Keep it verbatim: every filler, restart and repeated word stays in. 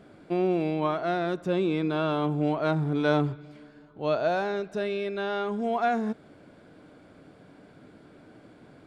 وآتيناه أهله وآتيناه أهله